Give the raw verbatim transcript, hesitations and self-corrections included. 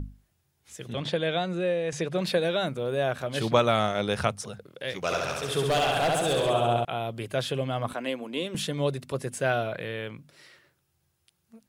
סרטון של ערן זה סרטון של ערן, אתה יודע, חמש... שהוא בא ל-אחת עשרה. שהוא בא ל-אחת עשרה. שהוא בא ל-אחת עשרה, או הביתה שלו מהמחנה אימונים, שמאוד התפוצצה.